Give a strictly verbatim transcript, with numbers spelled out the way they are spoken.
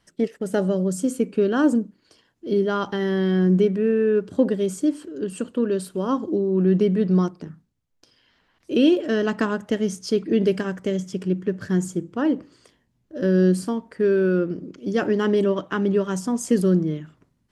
Ce qu'il faut savoir aussi, c'est que l'asthme, il a un début progressif, euh, surtout le soir ou le début de matin. Et euh, la caractéristique, une des caractéristiques les plus principales, euh, sont qu'il y a une amélior- amélioration saisonnière.